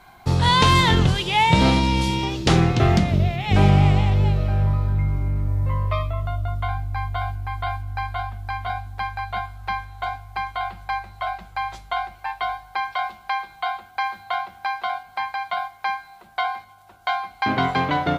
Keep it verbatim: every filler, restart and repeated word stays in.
Oh, yeah, yeah.